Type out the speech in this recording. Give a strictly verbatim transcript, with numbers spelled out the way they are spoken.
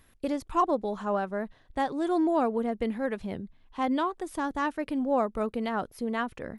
It is probable, however, that little more would have been heard of him, had not the South African War broken out soon after.